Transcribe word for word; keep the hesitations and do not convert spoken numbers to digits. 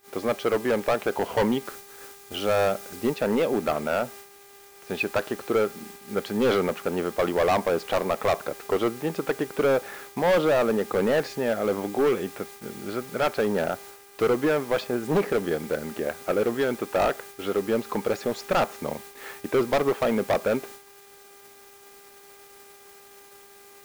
To znaczy robiłem tak jako chomik, że zdjęcia nieudane, w sensie takie, które, znaczy nie, że na przykład nie wypaliła lampa, jest czarna klatka, tylko że zdjęcia takie, które może, ale niekoniecznie, ale w ogóle, i to, że raczej nie, to robiłem właśnie, z nich robiłem D N G, ale robiłem to tak, że robiłem z kompresją stratną. I to jest bardzo fajny patent.